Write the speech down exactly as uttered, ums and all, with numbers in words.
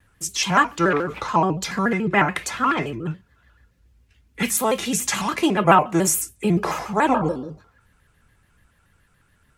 chapter called Turning Back Time. It's like he's talking about this incredible